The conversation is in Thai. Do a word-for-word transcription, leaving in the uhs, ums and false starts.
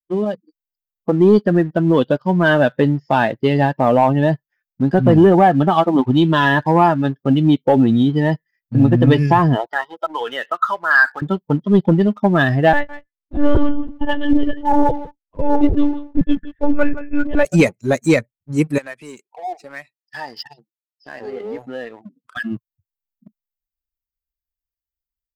รู้ว่าคนนี้จะเป็นตำรวจจะเข้ามาแบบเป็นฝ่ายเจรจาต่อรองใช่ไหมมันก็เป็นเรื่องว่ามันต้องเอาตำรวจคนนี้มาเพราะว่ามันคนที่มีปมอย่างนี้ใช่ไหมมันก็จะไปสร้างสถานการณ์ให้ตำรวจเนี่ยต้องเข้ามาคนต้องคนต้องมีคนที่ต้องเข้ามาให้ได้ละเอียดละเอียดยิบเลยนะพี่ใช่ไหมใช่ใช่ใช่ละเอียดยิบเลยมัน